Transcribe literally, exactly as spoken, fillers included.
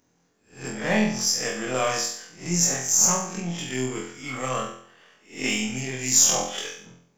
banks had realized this had something to do with Iran, they immediately stopped it.